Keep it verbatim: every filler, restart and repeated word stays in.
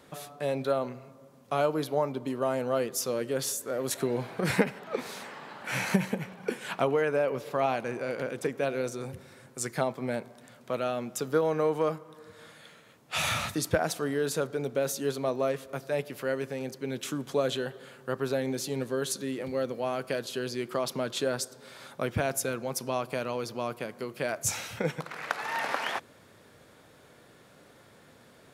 And um, I always wanted to be Ryan Wright, so I guess that was cool. I wear that with pride. I, I, I take that as a, as a compliment. But um, to Villanova, these past four years have been the best years of my life. I thank you for everything. It's been a true pleasure representing this university and wear the Wildcats jersey across my chest. Like Pat said, once a Wildcat, always a Wildcat. Go Cats.